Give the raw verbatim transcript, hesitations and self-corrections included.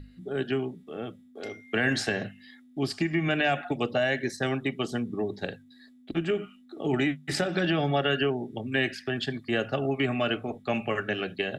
जो ब्रांड्स है उसकी भी मैंने आपको बताया कि सेवेंटी परसेंट ग्रोथ है। तो जो उड़ीसा का जो हमारा जो हमने एक्सपेंशन किया था वो भी हमारे को कम पड़ने लग गया है।